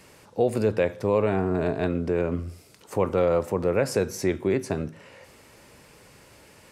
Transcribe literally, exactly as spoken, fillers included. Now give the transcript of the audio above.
of the detector and, and um, for the for the reset circuits. And